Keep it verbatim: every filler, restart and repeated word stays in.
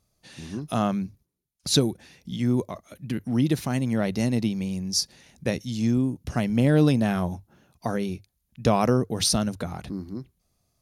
Mm-hmm. Um, so you are, de- redefining your identity means that you primarily now are a daughter or son of God. Mm-hmm.